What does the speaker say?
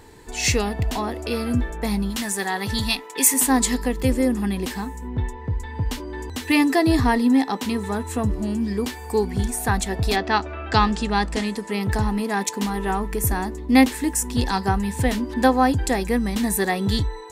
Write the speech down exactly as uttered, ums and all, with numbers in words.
Shirt और earring पहनी नजर आ रही हैं। इसे साझा करते हुए उन्होंने लिखा, प्रियंका ने हाल ही में अपने वर्क फ्रॉम होम लुक को भी साझा किया था। काम की बात करें तो प्रियंका हमें राजकुमार राव के साथ नेटफ्लिक्स की आगामी फिल्म द व्हाइट टाइगर में नजर आएंगी।